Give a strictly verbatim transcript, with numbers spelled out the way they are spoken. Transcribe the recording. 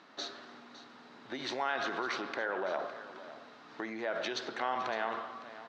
these lines are virtually parallel, where you have just the compound